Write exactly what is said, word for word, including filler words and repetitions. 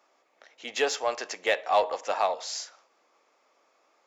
He just wanted to get out of the house.